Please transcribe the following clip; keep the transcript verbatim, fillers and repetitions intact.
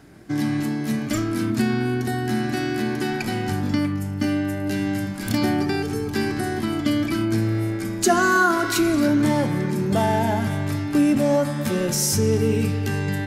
Don't you remember we built this city